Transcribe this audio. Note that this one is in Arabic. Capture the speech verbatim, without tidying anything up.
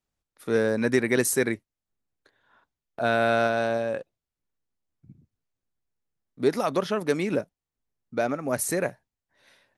في نادي الرجال السري. آه بيطلع ادوار شرف جميله، بامانه مؤثره.